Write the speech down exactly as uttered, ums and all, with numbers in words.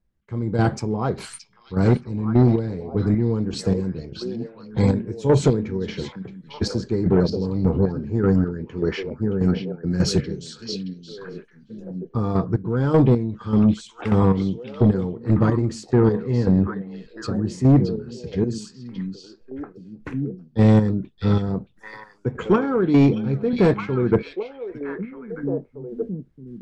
coming back to life, right? In a new way, with a new understanding. And it's also intuition. This is Gabriel blowing the horn, hearing your intuition, hearing the messages. Uh, the grounding comes from, you know, inviting spirit in to receive the messages. And uh, the clarity, I think actually the